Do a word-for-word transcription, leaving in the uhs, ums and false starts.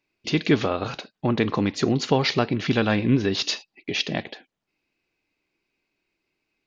gewahrt und den Kommissionsvorschlag in vielerlei Hinsicht gestärkt.